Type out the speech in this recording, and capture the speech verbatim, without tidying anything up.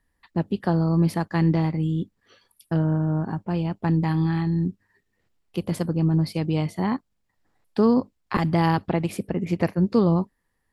Tapi kalau misalkan dari eh, apa ya pandangan kita sebagai manusia biasa tuh ada prediksi-prediksi tertentu loh.